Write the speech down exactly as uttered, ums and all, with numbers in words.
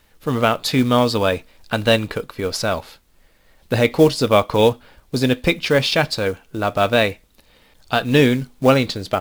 from about two miles away and then cook for yourself. The headquarters of our corps was in a picturesque chateau, La Bavée. At noon, Wellington's